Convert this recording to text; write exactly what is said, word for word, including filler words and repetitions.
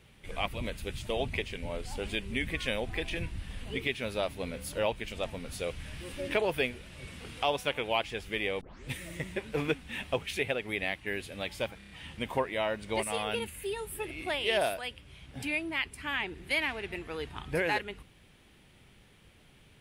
off limits, which the old kitchen was. So there's a new kitchen and old kitchen. New kitchen was off limits, or old kitchen was off limits. So a couple of things. I was not gonna watch this video. I wish they had like reenactors and like stuff in the courtyards going on. So you get a feel for the place, yeah. Like during that time. Then I would have been really pumped. That'd have been cool.